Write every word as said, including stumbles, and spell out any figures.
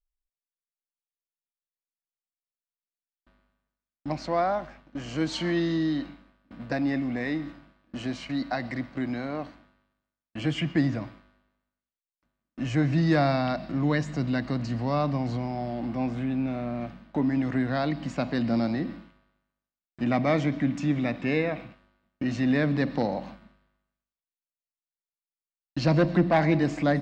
Bonsoir, je suis Daniel Ouley, je suis agripreneur, je suis paysan. Je vis à l'ouest de la Côte d'Ivoire, dans, un, dans une euh, commune rurale qui s'appelle Danané. Et là-bas, je cultive la terre et j'élève des porcs. J'avais préparé des slides